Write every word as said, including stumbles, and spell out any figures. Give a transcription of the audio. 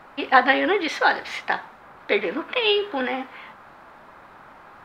E a Dayana disse, olha, você está perdendo tempo, né?